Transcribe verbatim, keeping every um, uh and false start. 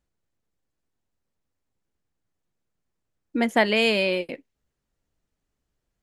Me sale